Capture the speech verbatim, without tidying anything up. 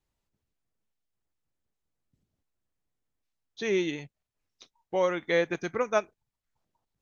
Sí, porque te estoy preguntando.